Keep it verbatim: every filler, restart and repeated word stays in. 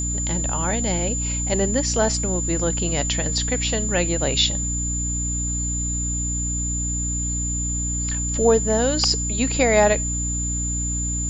and R N A, and in this lesson we'll be looking at transcription regulation. For those eukaryotic